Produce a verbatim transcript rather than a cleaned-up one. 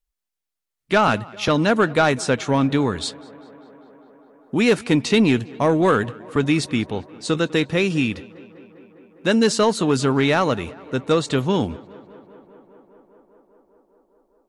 God shall never guide such wrongdoers. We have continued our word for these people, so that they pay heed. Then this also is a reality, that those to whom